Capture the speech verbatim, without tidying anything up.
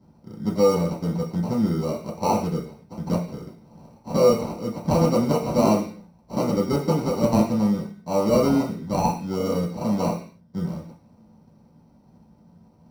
the goal has been to continue a, a positive trajectory. So it's, it's kind of a mix of some of the good things that are happening already that you're somewhat, you know,